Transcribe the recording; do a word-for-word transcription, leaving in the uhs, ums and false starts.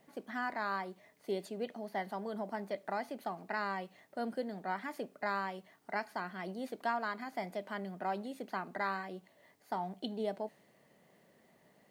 สิบห้ารายเสียชีวิต หกแสนสองหมื่นหกพันเจ็ดร้อยสิบสอง รายเพิ่มขึ้นหนึ่งร้อยห้าสิบรายรักษาหายยี่สิบเก้าล้านห้าแสนเจ็ดพันหนึ่งร้อยยี่สิบสามรายสองอินเดียพบ